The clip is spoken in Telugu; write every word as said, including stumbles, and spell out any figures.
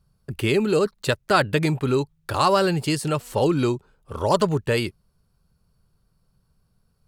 గేమ్లో చెత్త అడ్డగింపులు, కావాలని చేసిన ఫౌల్లు రోత పుట్టాయి.